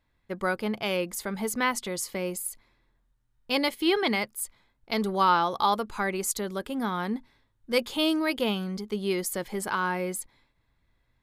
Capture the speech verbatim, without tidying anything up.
the broken eggs from his master's face. In a few minutes, and while all the party stood looking on, the king regained the use of his eyes.